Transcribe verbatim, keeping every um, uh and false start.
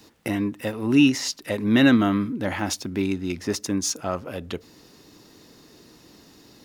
And at least, at minimum, there has to be the existence of a de-